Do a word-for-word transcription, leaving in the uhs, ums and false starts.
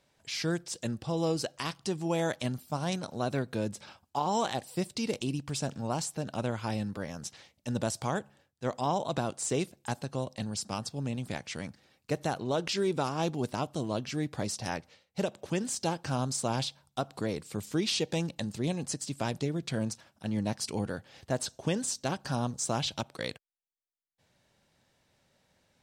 Shirts and polos, activewear, and fine leather goods, all at fifty to eighty percent less than other high-end brands. And the best part? They're all about safe, ethical, and responsible manufacturing. Get that luxury vibe without the luxury price tag. Hit up quince.com slash upgrade for free shipping and three sixty-five day returns on your next order. That's quince.com slash upgrade.